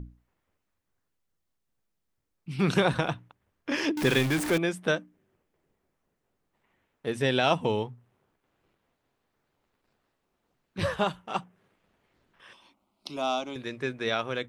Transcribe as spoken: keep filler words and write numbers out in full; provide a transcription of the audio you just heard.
¿Te rindes con esta? Es el ajo. Claro, los dientes de ajo era